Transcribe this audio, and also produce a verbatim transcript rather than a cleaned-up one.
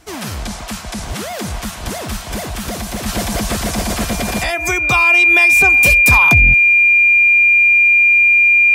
Everybody make some TikTok.